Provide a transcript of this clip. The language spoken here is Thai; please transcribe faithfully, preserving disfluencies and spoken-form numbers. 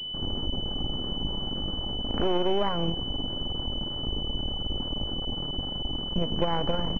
ดีหรือยังหยุดยาวด้วย